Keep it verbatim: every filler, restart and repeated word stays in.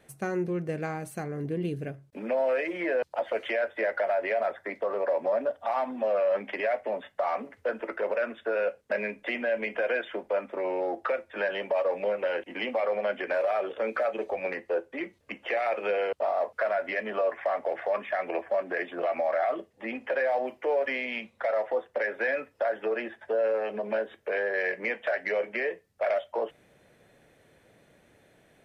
standul de la Salon du Livre. Noi, Asociația Canadiană a Scriitorilor Români, am închiriat un stand pentru că vrem să menținem interesul pentru cărțile în limba română și limba română în general în cadrul comunității, chiar a canadienilor francofoni și anglofoni de aici de la Montreal. Dintre autorii care au fost prezenți, aș dori să numesc pe Mircea Gheorghe, care a scos